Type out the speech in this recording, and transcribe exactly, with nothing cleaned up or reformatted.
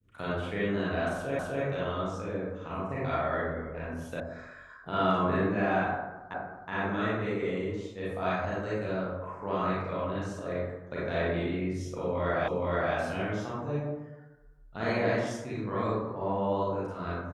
country in that aspect, and honestly, I don't think I argue against it. Um, and that at at my big age, if I had, like, a chronic illness, like like diabetes or or asthma or something, I I just be broke all the time.